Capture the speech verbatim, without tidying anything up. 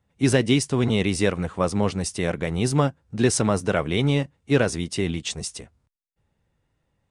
и задействование резервных возможностей организма для самооздоровления и развития личности.